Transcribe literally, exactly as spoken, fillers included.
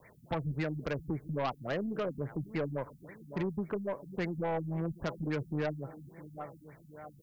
posición de prestigio académico, de prestigio crítico. Tengo mucha curiosidad